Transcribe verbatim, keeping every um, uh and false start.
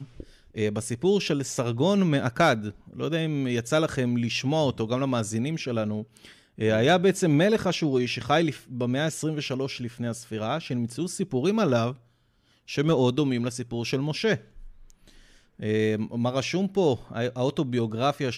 בסיפור של סרגון מעקד, לא יודע אם יצא לכם לשמוע אותו, גם למאזינים שלנו, היה בעצם מלך אשורי שחי במאה ה-עשרים ושלוש לפני הספירה, שנמצאו סיפורים עליו שמאוד דומים לסיפור של משה. מה רשום פה? האוטוביוגרפיה